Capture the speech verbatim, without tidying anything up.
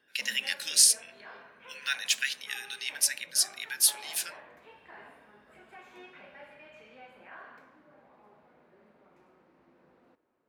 geringe Kosten, um dann entsprechend ihre Unternehmensergebnisse in E B I T zu liefern.